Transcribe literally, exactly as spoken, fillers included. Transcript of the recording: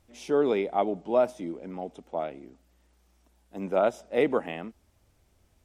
surely I will bless you and multiply you. And thus Abraham,